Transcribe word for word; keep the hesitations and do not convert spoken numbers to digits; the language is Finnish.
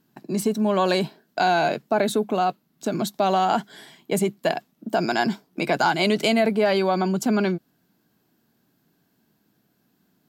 niin sitten mulla oli ää, pari suklaa, semmoista palaa ja sitten tämmöinen, mikä tää on, ei nyt energiajuoma, mutta semmoinen